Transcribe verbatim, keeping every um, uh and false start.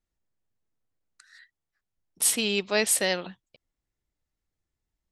Sí, puede ser.